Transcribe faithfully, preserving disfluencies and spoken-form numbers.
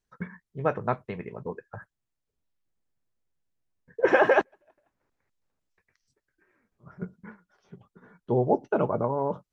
今となってみればどうですか？どう思ってたのかな。